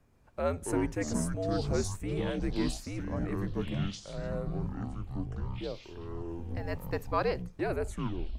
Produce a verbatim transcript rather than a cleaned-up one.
Um, so we take a small host fee and a guest fee on every booking. Um, yeah. And that's that's about it. Yeah, that's real.